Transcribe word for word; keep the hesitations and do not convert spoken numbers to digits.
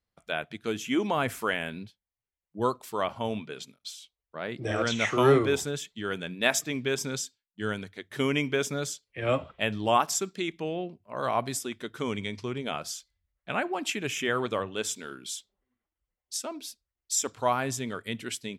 that because you, my friend, work for a home business, right? That's you're in the true. home business, you're in the nesting business, you're in the cocooning business. Yep. And lots of people are obviously cocooning, including us. And I want you to share with our listeners some surprising or interesting